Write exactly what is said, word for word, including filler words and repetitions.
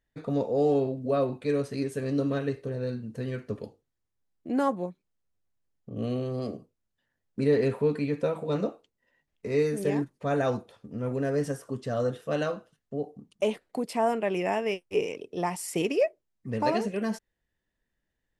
Es como, oh, wow, quiero seguir sabiendo más la historia del señor Topo. No, po. Mm, Mira, el juego que yo estaba jugando es ¿Ya? el Fallout. ¿Alguna vez has escuchado del Fallout? Oh, He escuchado en realidad de eh, la serie ¿verdad que Fallout. salió una?